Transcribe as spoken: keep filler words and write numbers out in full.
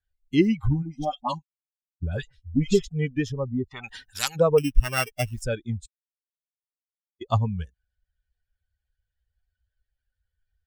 এই ঘূর্ণিঝড় বিশেষ নির্দেশনা দিয়েছেন রাঙ্গাবালী থানার অফিসার ইনচার্জ আহমেদ।